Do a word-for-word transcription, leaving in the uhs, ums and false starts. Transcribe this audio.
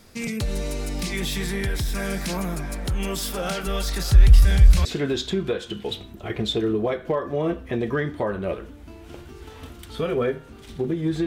Consider this two vegetables. I consider the white part one and the green part another. So anyway, we'll be using